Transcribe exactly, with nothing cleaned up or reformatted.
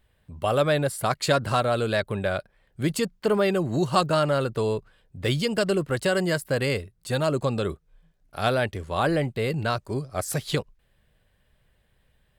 బలమైన సాక్ష్యాధారాలు లేకుండా విచిత్రమైన ఊహాగానాలతో దెయ్యం కథలు ప్రచారం చేస్తారే జనాలు కొందరు, అలాంటి వాళ్ళంటే నాకు అసహ్యం.